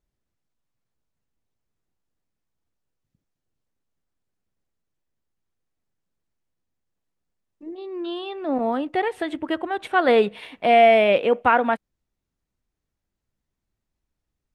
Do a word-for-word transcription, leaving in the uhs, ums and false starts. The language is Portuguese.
Menino, interessante, porque como eu te falei, é, eu paro mais